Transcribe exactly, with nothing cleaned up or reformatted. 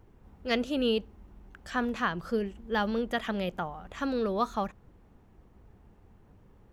งั้นทีนี้คำถามคือแล้วมึงจะทำไงต่อถ้ามึงรู้ว่าเขา